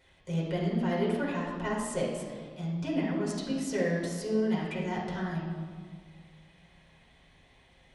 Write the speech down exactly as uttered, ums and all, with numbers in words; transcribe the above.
They had been invited for half past six, and dinner was to be served soon after that time.